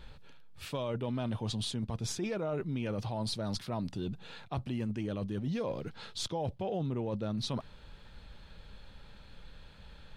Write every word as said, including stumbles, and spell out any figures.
för de människor som sympatiserar med att ha en svensk framtid att bli en del av det vi gör. Skapa områden som